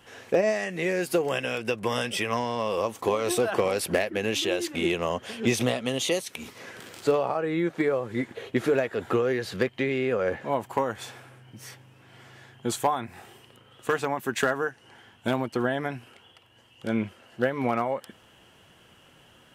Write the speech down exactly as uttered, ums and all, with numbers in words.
And here's the winner of the bunch, you know, of course, of course, Matt Miniszewski, you know, he's Matt Miniszewski. So how do you feel? You, you feel like a glorious victory, or? Oh, of course. It's, it was fun. First I went for Trevor, then I went to Raymond, then Raymond went out.